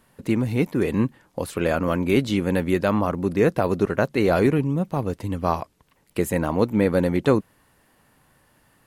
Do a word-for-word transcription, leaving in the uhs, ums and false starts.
Theme හේතුවෙන් ඕස්ට්‍රේලියානුවන්ගේ ජීවන වියදම් අර්බුදය තවදුරටත් ඒ අයුරින්ම පවතිනවා. කෙසේ නමුත් මේ වන විට